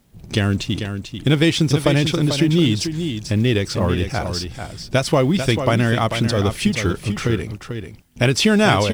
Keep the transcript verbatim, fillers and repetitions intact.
Guaranteed. Guaranteed. Innovations, Innovations the financial the industry financial needs, needs and Nadex already, already has. That's why we That's think why binary we think options binary are the future, are the future of, trading. of trading. And it's here now.